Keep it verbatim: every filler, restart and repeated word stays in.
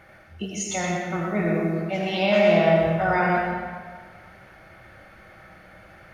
eastern Peru, in the area around